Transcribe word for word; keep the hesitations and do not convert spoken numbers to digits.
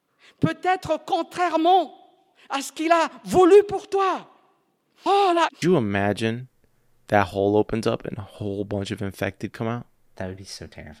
Peut-être contrairement à ce qu'il a voulu pour toi. Oh là! Could you imagine that hole opens up and a whole bunch of infected come out? That would be so terrifying.